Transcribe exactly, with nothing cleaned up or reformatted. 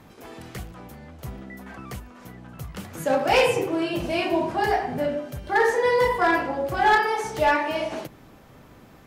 So basically, they will put, the person in the front will put on this jacket,